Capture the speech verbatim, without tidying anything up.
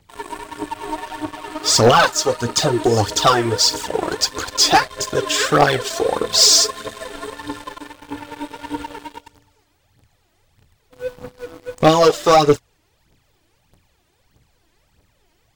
So that's what the Temple of Time is for, to protect the Triforce. Well, if uh, the